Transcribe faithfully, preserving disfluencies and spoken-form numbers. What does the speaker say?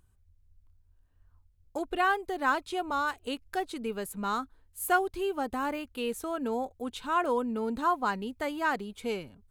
ઉપરાંત રાજ્યમાં એક જ દિવસમાં સૌથી વધારે કેસોનો ઉછાળો નોંધાવવાની તૈયારી છે.